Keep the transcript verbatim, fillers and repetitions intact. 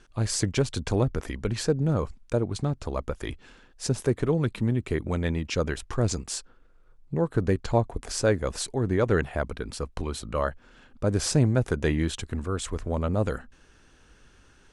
I suggested telepathy, but he said no, that it was not telepathy, since they could only communicate when in each other's presence. Nor could they talk with the Sagoths or the other inhabitants of Pellucidar by the same method they used to converse with one another.